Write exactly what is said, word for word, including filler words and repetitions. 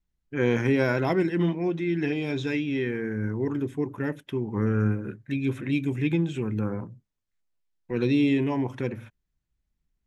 آه، هي العاب الام ام او دي اللي هي زي وورلد اوف وور كرافت وليج اوف ليج اوف ليجندز، ولا ولا دي نوع مختلف؟